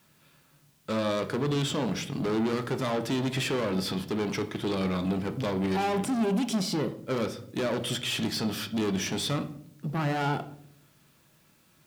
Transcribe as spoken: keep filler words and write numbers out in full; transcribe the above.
Ee, kabadayı sormuştum. Böyle bir hakikaten altı yedi kişi vardı sınıfta. Benim çok kötü davrandım. Hep dalga geçtim. altı yedi kişi? Evet. Ya otuz kişilik sınıf diye düşünsen. Bayağı...